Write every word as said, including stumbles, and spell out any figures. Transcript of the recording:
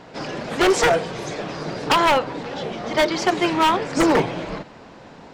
Vincent? Uh, did I do something wrong? No.